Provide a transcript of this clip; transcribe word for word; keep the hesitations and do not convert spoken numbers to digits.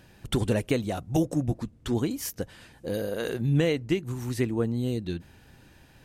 autour de laquelle il y a beaucoup, beaucoup de touristes. Euh, mais dès que vous vous éloignez de